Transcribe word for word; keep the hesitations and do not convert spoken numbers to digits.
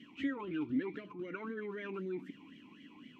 Cheerios, milk up whatever randomly